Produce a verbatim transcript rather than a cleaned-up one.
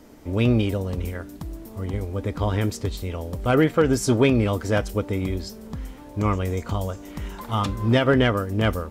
wing needle in here, or you, what they call hem stitch needle. If I refer to this as a wing needle because that's what they use normally, they call it. Um, never, never, never